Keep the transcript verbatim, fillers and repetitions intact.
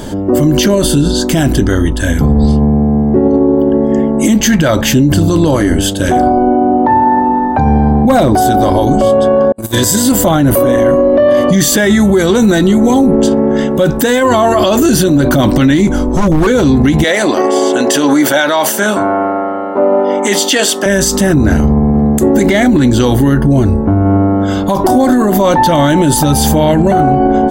from Chaucer's Canterbury Tales. Introduction to the Lawyer's Tale. "Well," said the host, "this is a fine affair. You say you will and then you won't. But there are others in the company who will regale us until we've had our fill. It's just past ten now. The gambling's over at one. A quarter of our time is thus far run.